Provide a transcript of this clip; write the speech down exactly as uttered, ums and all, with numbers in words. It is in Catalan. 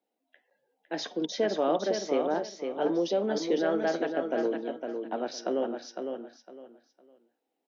Es conserva obra seva al Museu Nacional d'Art de Catalunya, a Barcelona.